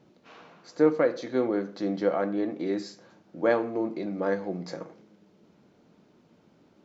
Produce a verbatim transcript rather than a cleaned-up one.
Stir Fried Chicken with Ginger Onions IS Well known in My Hometown